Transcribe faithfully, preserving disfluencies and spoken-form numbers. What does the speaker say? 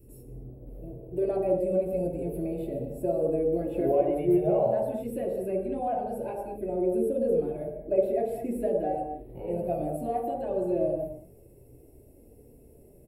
they're not going to do anything with the information. So they weren't sure. Why do you need to know? That's what she said. She's like, you know what? I'm just asking for no reason, so it doesn't matter. Like, she actually said that mm. in the comments. So I thought that was a